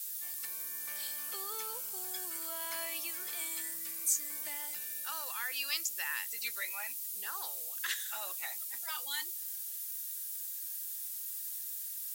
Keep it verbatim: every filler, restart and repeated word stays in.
Ooh, are you into that? Oh, are you into that? Did you bring one? No. Oh, okay. I brought one.